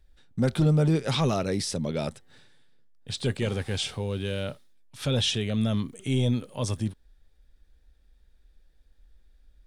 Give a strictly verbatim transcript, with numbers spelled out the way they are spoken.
Mert különben ő halálra isze magát. És tök érdekes, hogy a feleségem nem, én az a típus,